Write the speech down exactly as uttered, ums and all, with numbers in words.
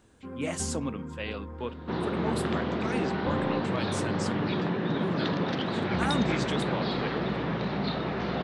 Yes, some of them fail, but for the most part, the guy is working on trying to send somebody to the moon, and he's just not there.